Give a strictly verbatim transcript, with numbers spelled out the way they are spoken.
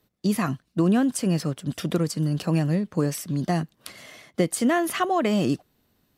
이상 노년층에서 좀 두드러지는 경향을 보였습니다. 네, 지난 삼월에 이